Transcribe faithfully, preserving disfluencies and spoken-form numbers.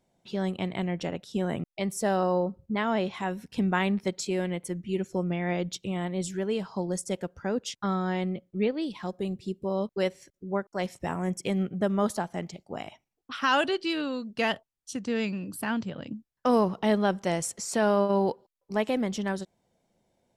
healing and energetic healing. And so now I have combined the two, and it's a beautiful marriage, and is really a holistic approach on really helping people with work-life balance in the most authentic way. How did you get to doing sound healing? Oh, I love this. So like I mentioned, I was